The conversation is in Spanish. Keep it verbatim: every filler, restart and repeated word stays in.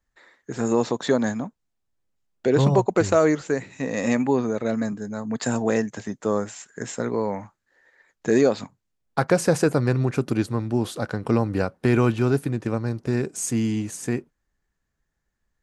esas dos opciones, ¿no? Pero es un poco Ok. pesado irse en bus de realmente, ¿no? Muchas vueltas y todo, es, es algo tedioso. Acá se hace también mucho turismo en bus, acá en Colombia, pero yo definitivamente sí sé